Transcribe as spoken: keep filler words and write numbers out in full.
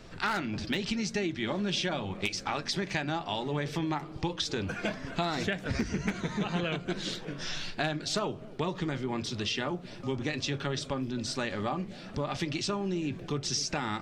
And making his debut on the show, it's Alex McKenna, all the way from Matt Buxton. Hi. Hello. Um, so, welcome everyone to the show. We'll be getting to your correspondence later on, but I think it's only good to start